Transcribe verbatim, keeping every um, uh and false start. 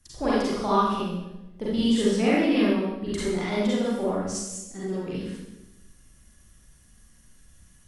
point to Claw King, the beach was very narrow between the edge of the forests and the reef.